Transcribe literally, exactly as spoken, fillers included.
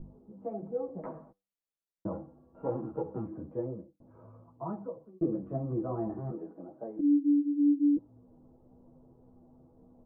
Jamie killed him. No, Jamie's got beef with Jamie. I've got a feeling that Jamie's iron hand is going to save him.